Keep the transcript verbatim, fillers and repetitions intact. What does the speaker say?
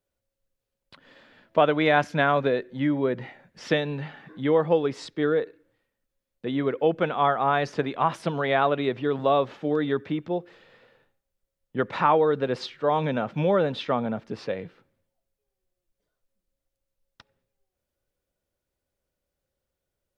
Father, we ask now that you would send your Holy Spirit, that you would open our eyes to the awesome reality of your love for your people, your power that is strong enough, more than strong enough to save.